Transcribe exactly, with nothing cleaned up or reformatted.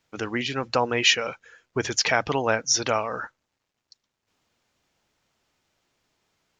of the region of Dalmatia, with its capital at Zadar.